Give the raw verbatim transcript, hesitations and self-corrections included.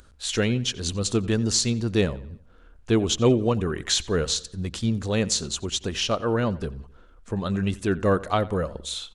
Strange as must have been the scene to them, there was no wonder expressed in the keen glances which they shot around them from underneath their dark eyebrows.